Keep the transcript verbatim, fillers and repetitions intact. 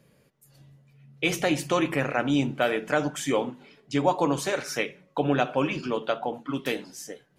Esta histórica herramienta de traducción llegó a conocerse como la Políglota Complutense.